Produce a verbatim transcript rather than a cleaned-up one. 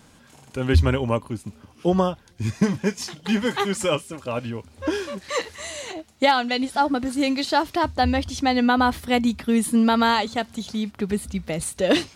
Dann will ich meine Oma grüßen. Oma, liebe Grüße aus dem Radio. Ja, und wenn ich es auch mal bis hierhin geschafft habe, dann möchte ich meine Mama Freddy grüßen. Mama, ich hab dich lieb, du bist die Beste.